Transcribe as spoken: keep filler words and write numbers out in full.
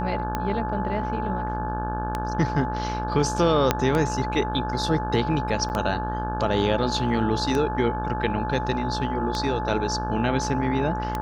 A ver, yo lo encontré así lo máximo. Justo te iba a decir que incluso hay técnicas para, para llegar a un sueño lúcido. Yo creo que nunca he tenido un sueño lúcido, tal vez una vez en mi vida,